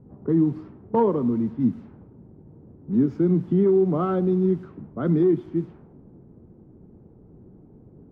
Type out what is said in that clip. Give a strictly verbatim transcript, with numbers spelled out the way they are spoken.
в сторону летит. Не сынки у маменек помещить.